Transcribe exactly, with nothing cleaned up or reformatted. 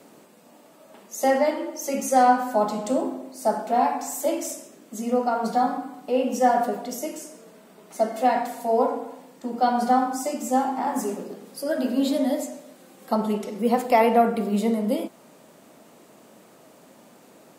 seven six are forty-two, subtract six, zero comes down, eight are fifty-six, subtract four, two comes down, six are and zero. So the division is completed. We have carried out division in the